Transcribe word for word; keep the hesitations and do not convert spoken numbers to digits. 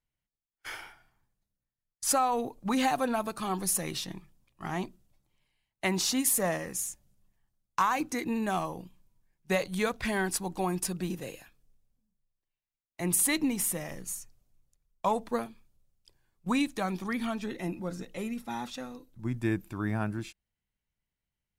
So we have another conversation, right? And she says, I didn't know that your parents were going to be there. And Sydney says, Oprah, we've done three hundred and what is it, eighty-five shows? We did three hundred shows.